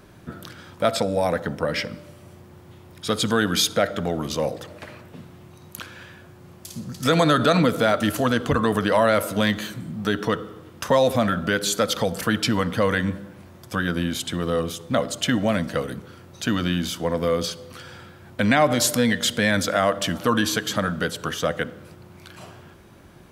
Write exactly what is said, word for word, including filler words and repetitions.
That's a lot of compression. So that's a very respectable result. Then when they're done with that, before they put it over the R F link, they put twelve hundred bits. That's called three two encoding. Three of these, two of those. No, it's two one encoding. Two of these, one of those. And now this thing expands out to thirty-six hundred bits per second.